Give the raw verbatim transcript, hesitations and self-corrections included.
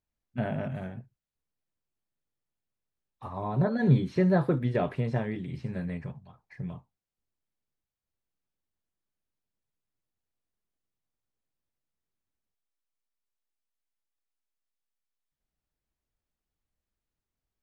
嗯嗯嗯。哦，那那你现在会比较偏向于理性的那种吗？是吗？